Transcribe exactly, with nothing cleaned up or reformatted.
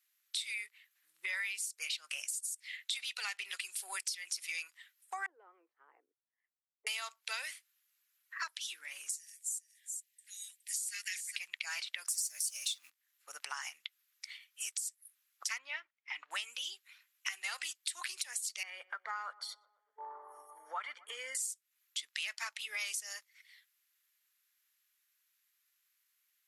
two very special guests, two people I've been looking forward to interviewing for a long time. They are both puppy raisers for the South African Guide Dogs Association for the Blind. It's Tanya and Wendy, and they'll be talking to us today about what it is to be a puppy raiser,